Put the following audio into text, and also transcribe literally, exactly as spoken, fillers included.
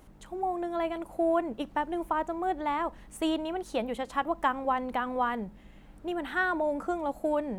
ชั่วโมงนึงอะไรกันคุณอีกแป๊บนึงฟ้าจะมืดแล้วซีนนี้มันเขียนอยู่ชัดๆว่ากลางวันกลางวันนี่มันห้าโมงครึ่งแล้วคุณ